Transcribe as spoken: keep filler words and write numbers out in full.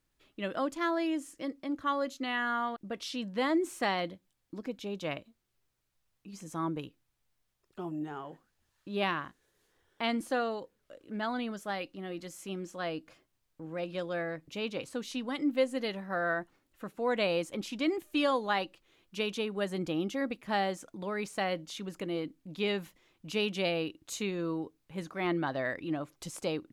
You know, oh, Tally's in, in college now. But she then said, look at J J. He's a zombie. Oh, no. Yeah. And so Melanie was like, you know, he just seems like regular J J. So she went and visited her for four days, and she didn't feel like J J was in danger because Lori said she was going to give J J to his grandmother, you know, to stay